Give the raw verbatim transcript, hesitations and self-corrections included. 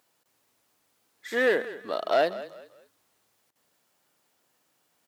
日文